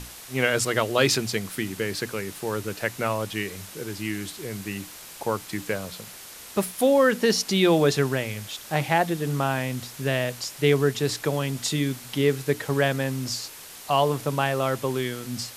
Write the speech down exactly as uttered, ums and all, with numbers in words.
you know, as like a licensing fee, basically, for the technology that is used in the Quark two thousand. Before this deal was arranged, I had it in mind that they were just going to give the Karemans all of the Mylar balloons